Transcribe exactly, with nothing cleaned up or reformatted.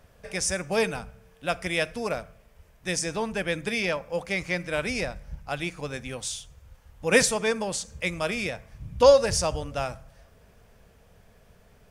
que ser buena la criatura, desde dónde vendría o que engendraría al Hijo de Dios. Por eso vemos en María toda esa bondad.